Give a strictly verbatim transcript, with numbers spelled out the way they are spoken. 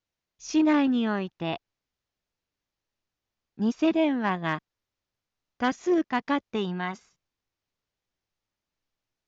市内において偽電話が多数かかっています。